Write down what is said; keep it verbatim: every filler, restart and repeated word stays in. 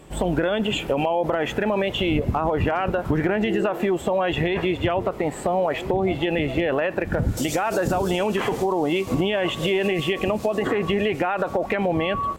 são grandes, é uma obra extremamente arrojada. Os grandes desafios são as redes de alta tensão, as torres de energia elétrica ligadas à União de Tucuruí, linhas de energia que não podem ser desligadas a qualquer momento.